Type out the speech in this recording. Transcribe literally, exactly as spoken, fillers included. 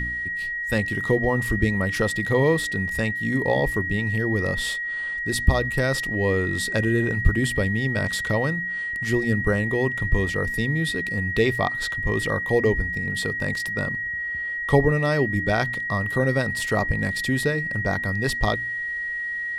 Thank you to Coborn for being my trusty co-host, and thank you all for being here with us. This podcast was edited and produced by me, Max Cohen. Julian Brandgold composed our theme music, and Dave Fox composed our Cold Open theme, so thanks to them. Coborn and I will be back on Current Events dropping next Tuesday, and back on this podcast.